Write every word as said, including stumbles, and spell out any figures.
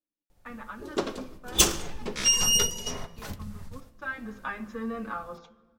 Eine andere Sichtweise geht vom Bewusstsein des Einzelnen aus.